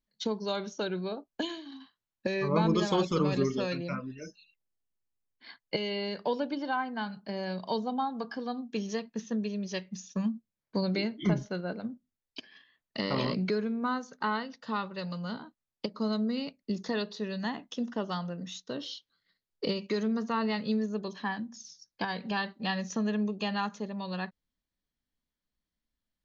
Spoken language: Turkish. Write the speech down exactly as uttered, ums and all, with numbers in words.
Çok zor bir soru bu. Ee, Tamam, Ben bu da son bilemezdim sorumuz öyle olur zaten söyleyeyim. tahminen. Ee, olabilir aynen. Ee, o zaman bakalım bilecek misin bilmeyecek misin? Bunu bir test edelim. Ee, Tamam. Görünmez el kavramını ekonomi literatürüne kim kazandırmıştır? Ee, görünmez el yani invisible hand. Ger- ger- yani sanırım bu genel terim olarak